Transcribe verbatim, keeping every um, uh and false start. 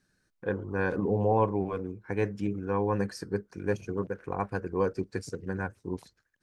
ال- القمار والحاجات دي اللي هو نكس بت اللي الشباب بتلعبها دلوقتي وبتكسب منها فلوس.